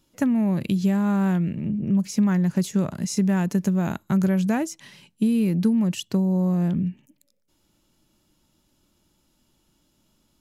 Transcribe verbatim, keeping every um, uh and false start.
Поэтому я максимально хочу себя от этого ограждать и думать, что